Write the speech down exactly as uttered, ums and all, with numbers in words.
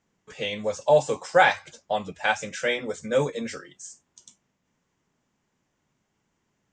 pane was also cracked on the passing train with no injuries.